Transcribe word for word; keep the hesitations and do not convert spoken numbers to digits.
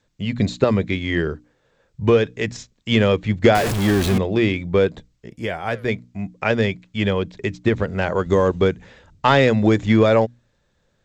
you can stomach a year. But it's, you know, if you've got years in the league. But, yeah, I think, I think you know, it's it's different in that regard. But I am with you. I don't